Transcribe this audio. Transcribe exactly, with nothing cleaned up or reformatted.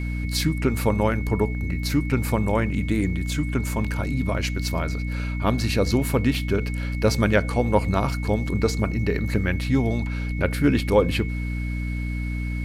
Die Zyklen von neuen Produkten, die Zyklen von neuen Ideen, die Zyklen von K I beispielsweise, haben sich ja so verdichtet, dass man ja kaum noch nachkommt und dass man in der Implementierung natürlich deutliche